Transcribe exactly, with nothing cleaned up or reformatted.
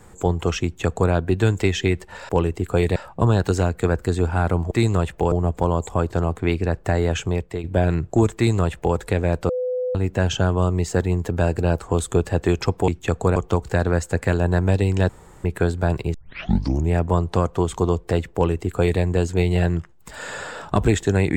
Pontosítja korábbi döntését, politikai re, amelyet az elkövetkező három nagy hónap alatt hajtanak végre teljes mértékben. Kurti nagy port kevert a állításával, miszerint Belgrádhoz köthető csoportja csoportok terveztek ellene merénylet, miközben Észak-Macedóniában tartózkodott egy politikai rendezvényen. A pristinai